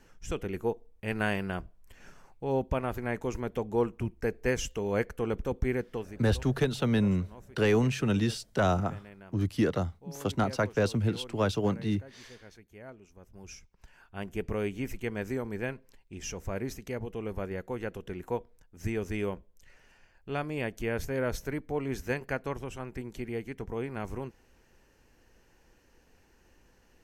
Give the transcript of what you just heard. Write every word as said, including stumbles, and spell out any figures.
Στο τελικό ένα ένα. Ο Παναθηναϊκός με τον γκολ του Τετέ στο έκτο λεπτό πήρε το διπλό. Mads, du er kendt som en dreven journalist, der udgiver dig for snart sagt hvad som helst. Du rejser rundt i. Αν και προηγήθηκε με δύο μηδέν, ισοφαρίστηκε από το Λεβαδιακό για το τελικό δύο δύο. Λαμία και Αστέρας Τρίπολης δεν κατόρθωσαν την Κυριακή το πρωί να βρουν